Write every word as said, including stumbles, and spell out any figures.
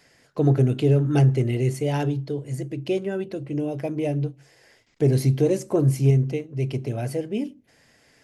Como que no quiero mantener ese hábito, ese pequeño hábito que uno va cambiando, pero si tú eres consciente de que te va a servir,